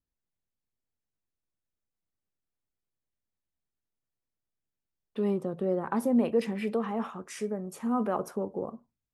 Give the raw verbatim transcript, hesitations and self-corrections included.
对的，对的，而且每个城市都还有好吃的，你千万不要错过。